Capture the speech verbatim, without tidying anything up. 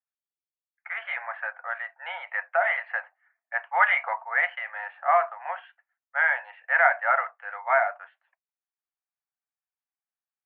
Küsimused olid nii detailsed, et volikogu esimees Aadu Must möönis eraldi arutelu vajadust.